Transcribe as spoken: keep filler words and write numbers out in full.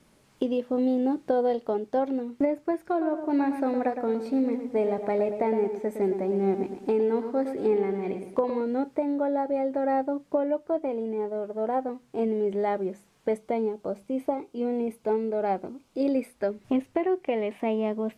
y difumino todo el contorno. Después coloco una sombra con shimmer de la paleta N E T sesenta y nueve en ojos y en la nariz. Como no tengo labial dorado, coloco delineador dorado en mis labios, pestaña postiza y un listón dorado. Y listo. Espero que les haya gustado